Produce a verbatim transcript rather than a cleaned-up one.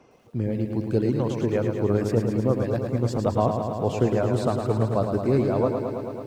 මෙවැනි පුද්ගලයන් ඕස්ට්‍රේලියාවේ පුරවැසියන් වීම වැළැක්වීම සඳහා ඕස්ට්‍රේලියානු සංක්‍රමණ පද්ධතිය යවත්